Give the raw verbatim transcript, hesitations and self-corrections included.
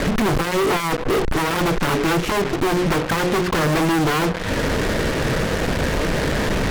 by uh, provide citations in the case is commonly known